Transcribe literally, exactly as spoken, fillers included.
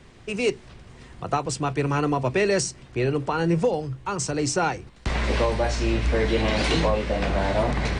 David. Matapos mapirmahan ng mga papeles, pinanumpanan ni Vong ang salaysay. Ikaw ba si Ferdinand Hipólito Navarro?